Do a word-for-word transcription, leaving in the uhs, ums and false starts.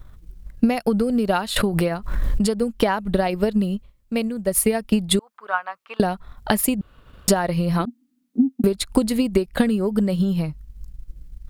ਮੈਂ ਉਦੋਂ ਨਿਰਾਸ਼ ਹੋ ਗਿਆ ਜਦੋਂ ਕੈਬ ਡਰਾਈਵਰ ਨੇ ਮੈਨੂੰ ਦੱਸਿਆ ਕਿ ਜੋ ਪੁਰਾਣਾ ਕਿਲ੍ਹਾ ਅਸੀਂ ਜਾ ਰਹੇ ਹਾਂ, ਉਸ ਵਿੱਚ ਕੁੱਝ ਵੀ ਦੇਖਣ ਯੋਗ ਨਹੀਂ ਹੈ।